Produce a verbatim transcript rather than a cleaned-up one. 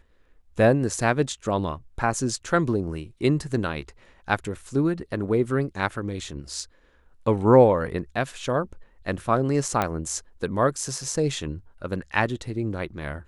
Then the savage drama passes tremblingly into the night after fluid and wavering affirmations, a roar in F sharp, and finally a silence that marks the cessation of an agitating nightmare.